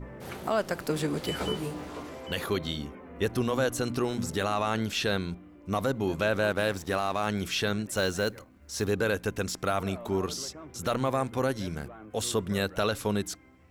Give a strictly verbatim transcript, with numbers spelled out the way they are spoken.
Ale tak to v životě chodí. Nechodí. Je tu nové centrum Vzdělávání všem. Na webu w w w tečka vzdělávání všem tečka c z si vyberete ten správný kurz. Zdarma vám poradíme. Osobně, telefonicky.